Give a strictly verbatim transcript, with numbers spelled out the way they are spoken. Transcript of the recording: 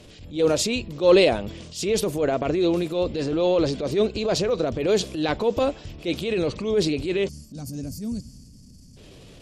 y aún así golean. Si esto fuera partido único, desde luego la situación iba a ser otra, pero es la Copa que quieren los clubes y que quiere la Federación.